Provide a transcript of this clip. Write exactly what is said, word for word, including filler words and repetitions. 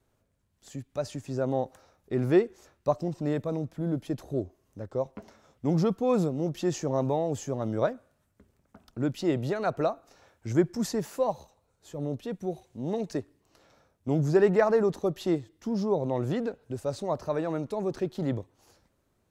pas suffisamment élevé. Par contre, n'ayez pas non plus le pied trop haut. D'accord? Donc je pose mon pied sur un banc ou sur un muret. Le pied est bien à plat. Je vais pousser fort sur mon pied pour monter. Donc vous allez garder l'autre pied toujours dans le vide de façon à travailler en même temps votre équilibre.